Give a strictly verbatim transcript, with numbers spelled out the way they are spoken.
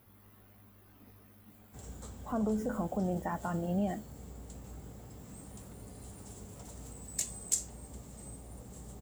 ความรู้สึกของคุณนินจาตอนนี้เนี่ย